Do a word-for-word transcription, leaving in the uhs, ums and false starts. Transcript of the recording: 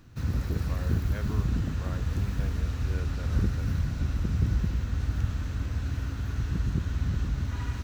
If I ever write anything that's good, then I